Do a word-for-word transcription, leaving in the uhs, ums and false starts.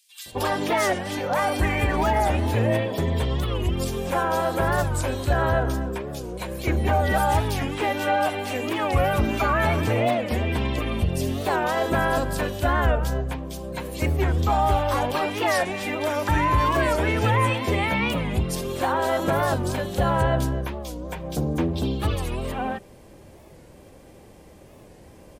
We'll get you everywhere, time after time. If you're lost, you can look and you will find it. Time after time. If you fall, I will get you everywhere. We waiting, time after time.